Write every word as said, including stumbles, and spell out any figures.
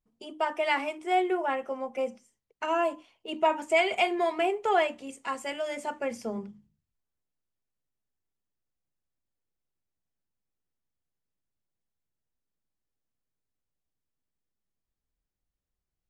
y para que la gente del lugar como que, ay, y para hacer el momento X, hacerlo de esa persona.